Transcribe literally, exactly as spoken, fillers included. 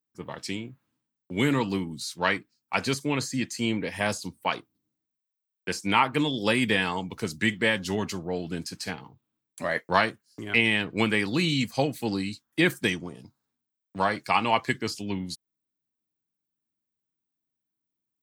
of our team, win or lose, right? I just want to see a team that has some fight, that's not going to lay down because Big Bad Georgia rolled into town. Right. Right. Yeah. And when they leave, hopefully, if they win, right? I know I picked us to lose.